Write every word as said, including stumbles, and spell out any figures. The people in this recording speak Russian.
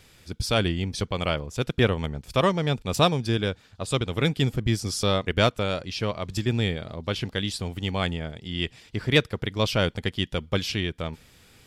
записали, и им все понравилось. Это первый момент. Второй момент, на самом деле, особенно в рынке инфобизнеса, ребята еще обделены большим количеством внимания, и их редко приглашают на какие-то большие там